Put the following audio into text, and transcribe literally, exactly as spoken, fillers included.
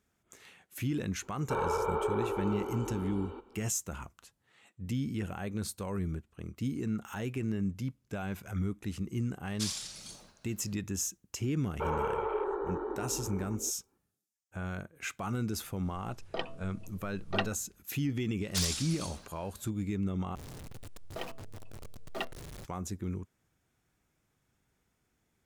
Viel entspannter ist es natürlich, wenn ihr Interviewgäste habt, die ihre eigene Story mitbringen, die einen eigenen Deep Dive ermöglichen in ein dezidiertes Thema hinein. Und das ist ein ganz äh, spannendes Format, äh, weil, weil das viel weniger Energie auch braucht, zugegebenermaßen zwanzig Minuten.